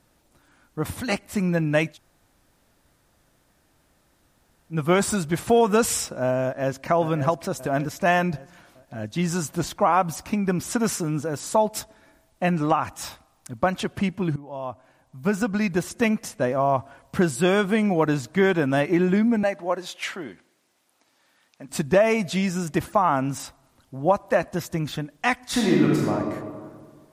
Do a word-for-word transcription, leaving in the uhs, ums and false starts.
reflecting the nature. In the verses before this, uh, as Calvin helps us to understand, uh, Jesus describes kingdom citizens as salt and light, a bunch of people who are visibly distinct. They are preserving what is good and they illuminate what is true. And today, Jesus defines what that distinction actually looks like